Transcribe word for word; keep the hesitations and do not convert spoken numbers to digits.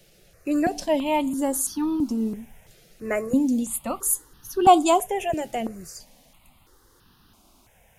Une autre réalisation de Manning Lee Stokes sous l'alias de Jonathan Lee.